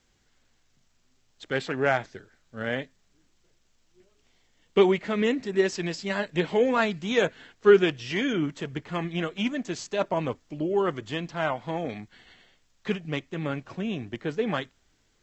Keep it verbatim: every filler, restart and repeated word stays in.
Especially Rather, right? But we come into this, and it's yeah, the whole idea for the Jew to become, you know, even to step on the floor of a Gentile home could make them unclean, because they might